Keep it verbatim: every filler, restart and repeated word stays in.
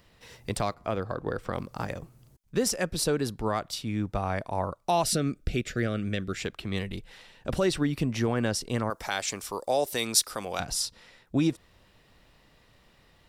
and talk other hardware from I O. This episode is brought to you by our awesome Patreon membership community, a place where you can join us in our passion for all things Chrome O S. We've